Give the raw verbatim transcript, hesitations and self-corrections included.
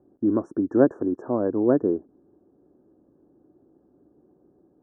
You must be dreadfully tired already.